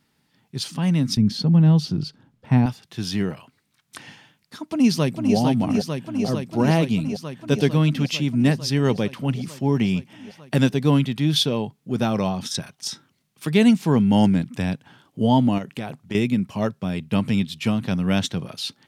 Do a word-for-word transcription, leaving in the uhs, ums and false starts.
is financing someone else's path to zero. Companies like companies Walmart like, like, are like, bragging like, like, that they're going to achieve net zero by twenty forty and that they're going to do so without offsets. Forgetting for a moment that Walmart got big in part by dumping its junk on the rest of us,